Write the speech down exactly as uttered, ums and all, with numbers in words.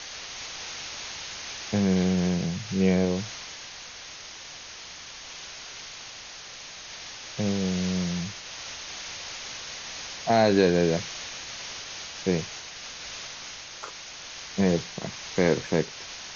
Eh, miedo. Eh, ah, ya, ya, ya. Sí. Epa, perfecto.